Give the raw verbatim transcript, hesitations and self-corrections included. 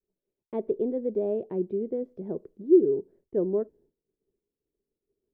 At the end of the day, I do this to help you feel more